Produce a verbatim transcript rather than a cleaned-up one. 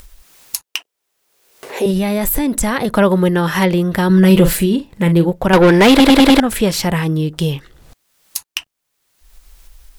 Yaya Center ikoragwo mwena wa Hurlingham, Nairobi, na nĩ gũkoragwo na biacara nyingĩ.